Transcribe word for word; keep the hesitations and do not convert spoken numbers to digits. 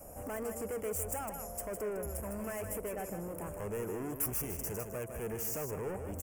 많이 기대되시죠? 저도 정말 기대가 됩니다. 어, 내일 오후 두 시 제작 발표를 시작으로